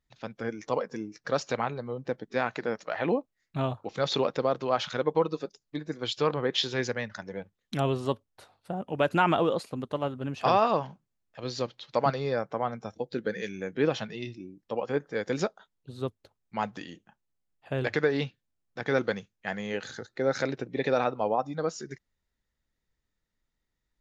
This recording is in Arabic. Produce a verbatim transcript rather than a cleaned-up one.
فانت طبقه الكراست يا معلم وانت بتاع كده تبقى حلوه. اه. وفي نفس الوقت برضو عشان خلي بالك برضو فتتبيله الفيجيتار ما بقتش زي زمان، خلي بالك. اه بالظبط فعلا، وبقت ناعمه قوي اصلا، بتطلع البانيه مش حلو. اه بالظبط. طبعا ايه، طبعا انت هتحط البن... البيض عشان ايه الطبقه تل- تلزق بالظبط. مع الدقيق. ده حلو. كده ايه، ده كده البانيه يعني. خ- كده خلي التتبيله كده لحد مع بعضينا بس.